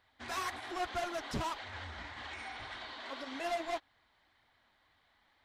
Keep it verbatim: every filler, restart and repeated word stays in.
Backflip over the top of the middle rope.